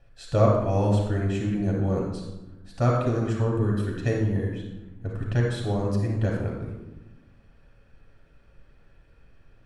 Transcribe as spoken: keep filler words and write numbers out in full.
Stop all spring shooting at once. Stop killing shorebirds for ten years and protect swans indefinitely.